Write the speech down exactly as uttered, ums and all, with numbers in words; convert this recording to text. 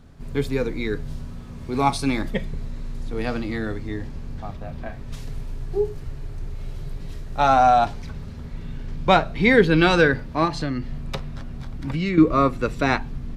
There's the other ear. We lost an ear. So we have an ear over here. Pop that back. Uh, but here's another awesome view of the fat